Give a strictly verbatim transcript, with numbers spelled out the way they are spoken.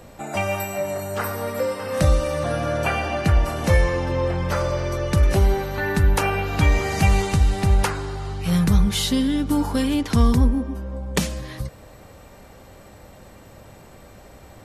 愿往事不回头。